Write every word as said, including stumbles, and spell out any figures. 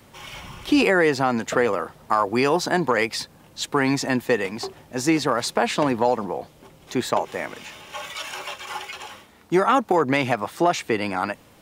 Key areas on the trailer are wheels and brakes, springs and fittings, as these are especially vulnerable to salt damage. Your outboard may have a flush fitting on it